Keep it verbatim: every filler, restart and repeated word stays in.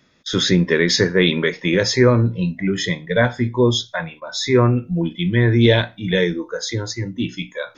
Sus intereses de investigación incluyen gráficos, animación, multimedia y la educación científica.